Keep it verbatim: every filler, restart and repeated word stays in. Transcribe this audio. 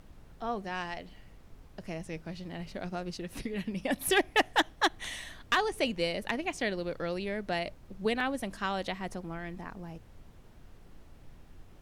Oh, God. Okay, that's a good question. And I sure I probably should have figured out an answer. I would say this. I think I started a little bit earlier, but when I was in college, I had to learn that, like,